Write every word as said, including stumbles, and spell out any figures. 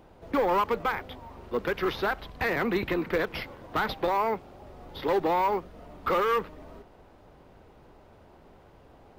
You're up at bat. The pitcher's set, and he can pitch. Fastball, slow ball, curve.